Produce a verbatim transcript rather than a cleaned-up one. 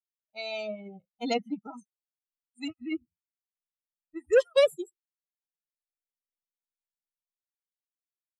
eh, eléctricos. Sí, sí. Sí, sí.